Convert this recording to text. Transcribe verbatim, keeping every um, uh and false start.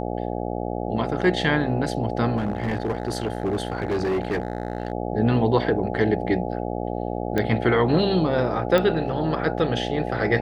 وما اعتقدش يعني ان الناس مهتمة ان هي تروح تصرف فلوس في حاجة زي كده، لان الموضوع هيبقى مكلف جدا. لكن في العموم آه، اعتقد ان هم حتى ماشيين في حاجات